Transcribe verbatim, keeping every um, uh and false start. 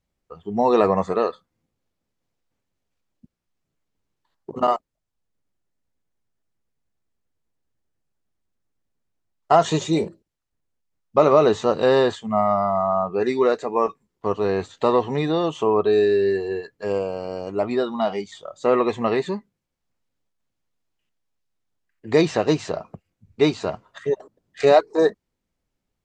Supongo que la conocerás. Una... Ah, sí, sí. Vale, vale. esa- Es una película hecha por, por Estados Unidos sobre eh, la vida de una geisha. ¿Sabes lo que es una geisha? Geisha, geisha. Geisha. G- G-H-